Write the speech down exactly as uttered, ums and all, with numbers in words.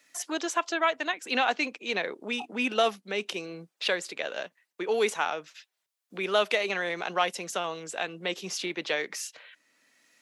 we'll just have to write the next. You know, I think, you know, we we love making shows together. We always have. We love getting in a room and writing songs and making stupid jokes.